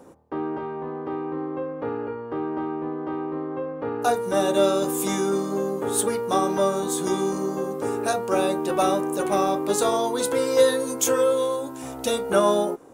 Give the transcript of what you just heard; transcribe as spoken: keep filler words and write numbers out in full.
I've met a few sweet mamas who have bragged about their papas always being true. Take no